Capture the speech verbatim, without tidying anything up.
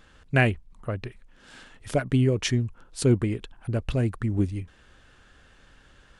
Nay, cried Dick, if that be your tomb, so be it, and a plague be with you.